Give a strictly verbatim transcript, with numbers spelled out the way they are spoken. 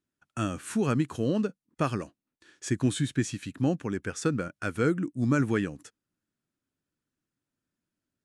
Un four à micro-ondes parlant. C'est conçu spécifiquement pour les personnes ben, aveugles ou malvoyantes.